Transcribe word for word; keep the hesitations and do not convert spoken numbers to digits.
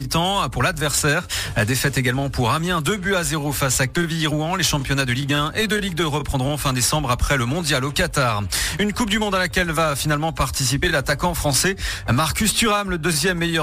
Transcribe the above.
pour l'adversaire. La défaite également pour Amiens, deux buts à zéro face à Quevilly-Rouen. Les championnats de Ligue un et de Ligue deux reprendront fin décembre après le mondial au Qatar. Une Coupe du Monde à laquelle va finalement participer l'attaquant français Marcus Thuram, le deuxième meilleur